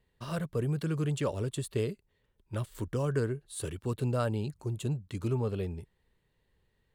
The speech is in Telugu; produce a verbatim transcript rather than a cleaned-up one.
ఆహార పరిమితుల గురించి ఆలోచిస్తే, నా ఫుడ్ ఆర్డర్ సరిపోతుందా అని కొంచెం దిగులు మొదలైంది.